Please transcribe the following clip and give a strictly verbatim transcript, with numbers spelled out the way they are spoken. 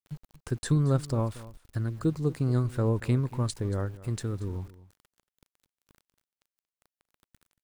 The tune left off, and a good-looking young fellow came across the yard into the room.